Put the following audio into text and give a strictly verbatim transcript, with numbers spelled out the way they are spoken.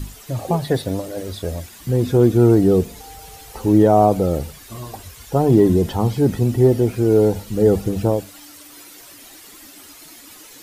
那画些什么那个时候？那时候就是有涂鸦的，哦、当然也也尝试拼贴，就是没有焚烧。